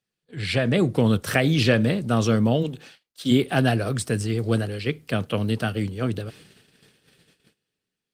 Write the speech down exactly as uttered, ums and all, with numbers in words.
jamais ou qu'on ne trahit jamais dans un monde qui est analogue, c'est-à-dire ou analogique quand on est en réunion, évidemment.